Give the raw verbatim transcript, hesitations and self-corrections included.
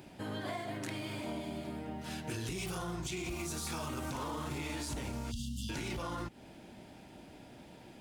Believe on Jesus, call upon his name. Believe on